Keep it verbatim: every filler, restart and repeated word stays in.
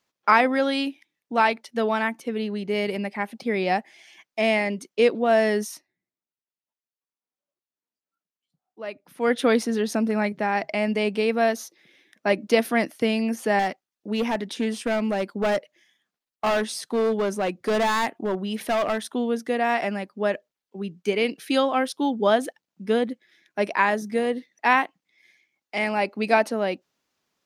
I really liked the one activity we did in the cafeteria, and it was like four choices or something like that, and they gave us like different things that we had to choose from, like what our school was like good at, what we felt our school was good at, and like what we didn't feel our school was good, like as good at. And like we got to like